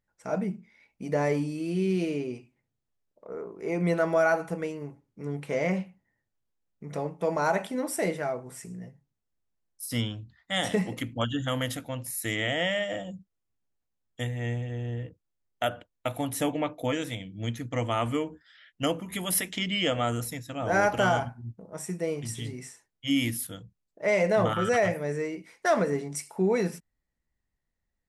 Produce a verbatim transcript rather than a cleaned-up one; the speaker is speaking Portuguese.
sabe? E daí, eu e minha namorada também não quer, então tomara que não seja algo assim, né? Sim. É, o que pode realmente acontecer é, é a- acontecer alguma coisa, assim, muito improvável, não porque você queria, mas assim, sei lá, Ah, outra tá. Um acidente, se pedir. diz. Isso. É, não, Mas, pois é, mas aí. Não, mas a gente se cuida.